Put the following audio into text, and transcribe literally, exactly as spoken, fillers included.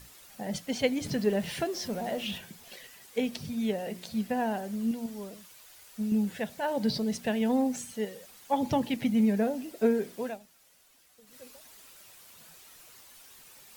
euh, spécialiste de la faune sauvage et qui, euh, qui va nous, nous faire part de son expérience en tant qu'épidémiologue. Euh, oh là.